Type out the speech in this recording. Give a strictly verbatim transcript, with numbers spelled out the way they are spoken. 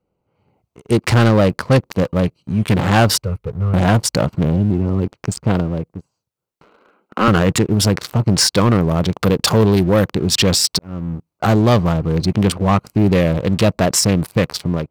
it kind of like clicked that like you can have stuff but not have stuff, man. You know, like it's kind of like, I don't know, it, it was like fucking stoner logic, but it totally worked. It was just, um, I love libraries. You can just walk through there and get that same fix from like